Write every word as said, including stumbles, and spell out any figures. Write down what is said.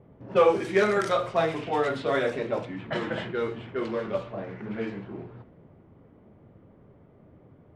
So if you haven't heard about Clang before, I'm sorry I can't help you. You should go, you should go, you should go learn about Clang. It's an amazing tool.